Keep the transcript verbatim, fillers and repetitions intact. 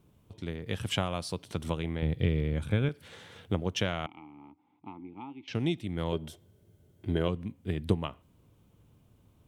לאיך אפשר לעשות את הדברים אחרת, למרות שהאמירה הראשונית היא מאוד מאוד דומה.